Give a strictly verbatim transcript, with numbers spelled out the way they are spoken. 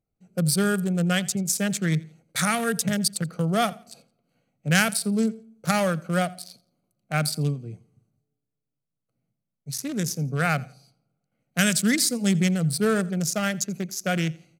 observed in the nineteenth century, power tends to corrupt, and absolute power corrupts absolutely. We see this in Barabbas, and it's recently been observed in a scientific study